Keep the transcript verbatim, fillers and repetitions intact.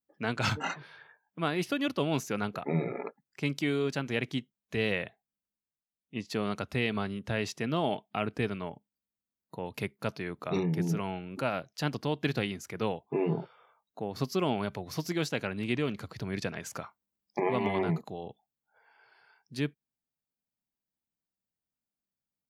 なんかまあ人によると思うんですよ。なんか、うん、研究ちゃんとやりきって一応なんかテーマに対してのある程度のこう結果というか結論がちゃんと通ってる人はいいんですけど、うん、こう卒論をやっぱ卒業したいから逃げるように書く人もいるじゃないですか。は、うん、もうなんかこうじゅっ